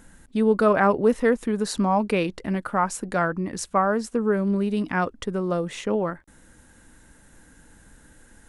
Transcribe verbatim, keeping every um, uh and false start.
You will go out with her through the small gate and across the garden as far as the room leading out to the low shore.